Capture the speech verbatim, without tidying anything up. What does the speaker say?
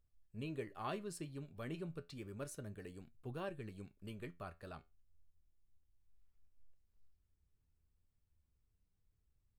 நீங்கள் ஆய்வு செய்யும் வணிகம் பற்றிய விமர்சனங்களையும் புகார்களையும் நீங்கள் பார்க்கலாம்.